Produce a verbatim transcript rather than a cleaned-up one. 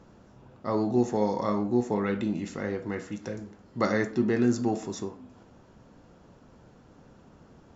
I will go for I will go for riding if I have my free time but I have to balance both also